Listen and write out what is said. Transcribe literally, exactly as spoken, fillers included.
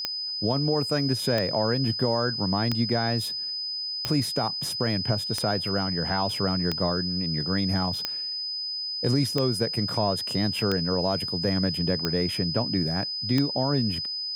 One more thing to say, Orange Guard, remind you guys, please stop spraying pesticides around your house, around your garden, in your greenhouse. At least those that can cause cancer and neurological damage and degradation. Don't do that. Do Orange